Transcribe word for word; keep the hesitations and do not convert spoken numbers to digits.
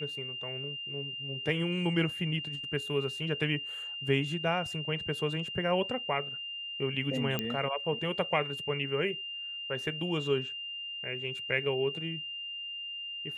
assim, então não, não, não tem um número finito de pessoas assim, já teve vez de dar cinquenta pessoas e a gente pegar outra quadra. Eu ligo Entendi. de manhã pro cara lá, pô, tem outra quadra disponível aí? Vai ser duas hoje. Aí a gente pega outra e